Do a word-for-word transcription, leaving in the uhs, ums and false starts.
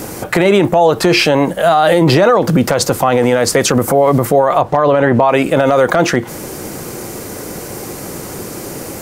a Canadian politician uh, in general to be testifying in the United States or before, before a parliamentary body in another country.